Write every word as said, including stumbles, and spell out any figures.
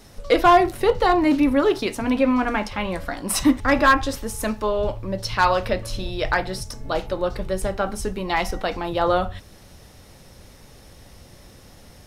If I fit them, they'd be really cute, so I'm gonna give them one of my tinier friends. I got just this simple Metallica tee. I just like the look of this. I thought this would be nice with like my yellow.